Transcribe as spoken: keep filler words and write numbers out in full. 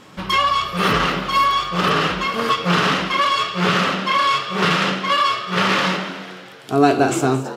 I like that sound.